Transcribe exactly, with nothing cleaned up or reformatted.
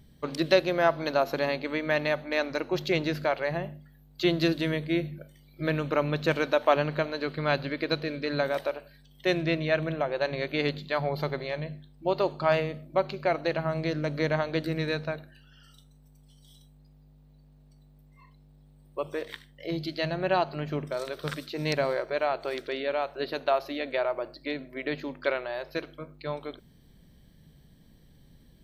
और जिद्दां कि मैं अपने दस रहा कि बई मैंने अपने अंदर कुछ चेंजिस कर रहे हैं। चेंजिस जिमें कि मैनू ब्रह्मचर्य का पालन करना, जो कि मैं अज भी कहता तीन दिन लगातार तीन दिन यार मैनू लगता नहीं कि यह चीज़ां हो सकदियां ने, बहुत औखा है। बाकी करते रहांगे, लगे रहांगे जिन्नी देर तक बाबे ये चीज़ां ना मैं रात को शूट करता। देखो पिछे नेरा होया पे, रात होई पई है, रात के शायद दस या ग्यारह बज के वीडियो शूट करन आया सिर्फ क्यों